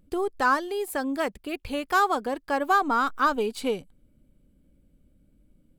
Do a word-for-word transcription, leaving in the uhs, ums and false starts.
તું તાલની સંગત કે ઠેકા વગર કરવામાં આવે છે.